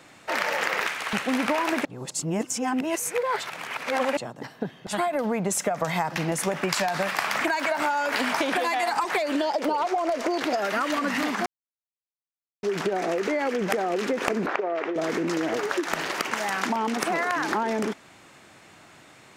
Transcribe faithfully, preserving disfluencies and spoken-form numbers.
When you go on the you each other. Try to rediscover happiness with each other. Can I get a hug? Can I get a, okay, no, no, I want a group hug. I want a group hug. There we go. There we go. Get some love in here. Yeah. Mama, yeah. I am.